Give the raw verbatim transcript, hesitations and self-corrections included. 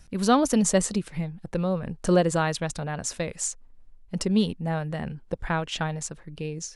It was almost a necessity for him, at the moment, to let his eyes rest on Anna's face, and to meet, now and then, the proud shyness of her gaze.